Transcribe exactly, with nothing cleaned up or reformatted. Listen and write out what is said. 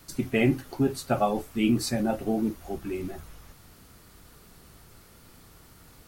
die Band kurz darauf wegen seiner Drogenprobleme.